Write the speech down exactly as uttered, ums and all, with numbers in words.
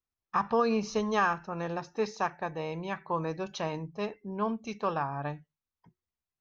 Ha poi insegnato nella stessa accademia come docente non titolare.